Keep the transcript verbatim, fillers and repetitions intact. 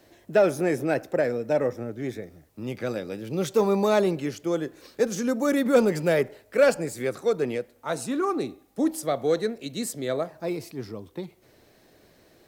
должны знать правила дорожного движения. Николай Владимирович, ну что, мы маленькие, что ли? Это же любой ребенок знает. Красный свет, хода нет. А зеленый? Путь свободен, иди смело. А если желтый?